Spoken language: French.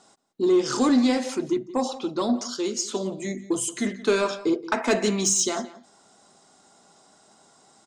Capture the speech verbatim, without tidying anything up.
Les reliefs des portes d'entrée sont dus au sculpteur et académicien